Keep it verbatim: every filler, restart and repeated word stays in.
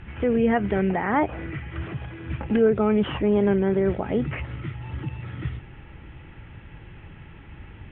After we have done that, we are going to string in another white.